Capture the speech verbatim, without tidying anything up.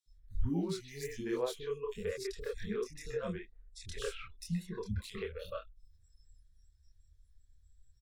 রোজ জিনিস দেওয়ার জন্য প্যাকেটটা ফেরত দিতে হবে, সেটা সত্যি দুঃখের ব্যাপার।